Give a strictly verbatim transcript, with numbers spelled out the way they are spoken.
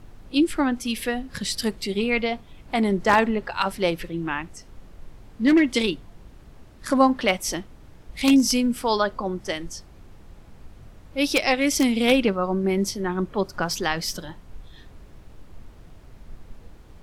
informatieve, gestructureerde en een duidelijke aflevering maakt. Nummer drie. Gewoon kletsen. Geen zinvolle content. Weet je, er is een reden waarom mensen naar een podcast luisteren.